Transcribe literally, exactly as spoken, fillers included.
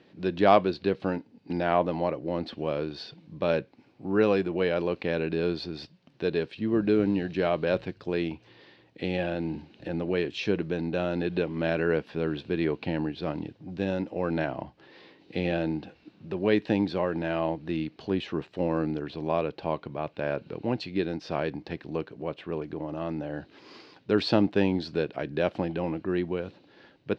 The job is different now than what it once was, but really the way I look at it is, is that if you were doing your job ethically and and the way it should have been done, it doesn't matter if there's video cameras on you then or now. And the way things are now, the police reform, there's a lot of talk about that, but once you get inside and take a look at what's really going on there, there's some things that I definitely don't agree with, but